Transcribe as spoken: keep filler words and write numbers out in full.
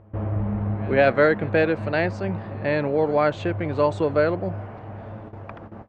We have very competitive financing, and worldwide shipping is also available.